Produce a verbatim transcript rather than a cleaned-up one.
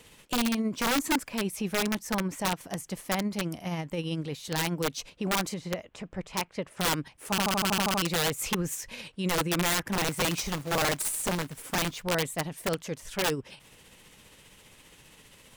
In Johnson's case, he very much saw himself as defending uh, the English language. He wanted to, to protect it from foreigners. He was, you know, the Americanization of words, some of the French words that had filtered through.